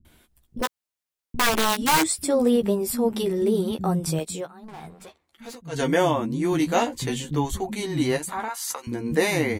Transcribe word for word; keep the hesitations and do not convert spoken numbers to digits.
Iori used to live in Sogilli on Jeju Island. 해석하자면 이효리가 제주도 소길리에 살았었는데